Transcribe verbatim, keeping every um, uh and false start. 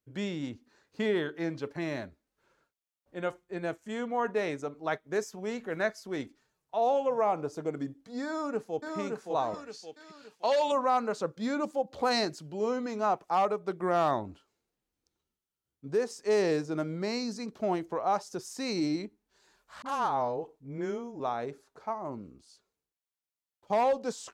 be here in Japan. In a, in a few more days, like this week or next week, all around us are going to be beautiful, beautiful pink flowers. Beautiful, beautiful. All around us are beautiful plants blooming up out of the ground. This is an amazing point for us to see how new life comes. Paul describes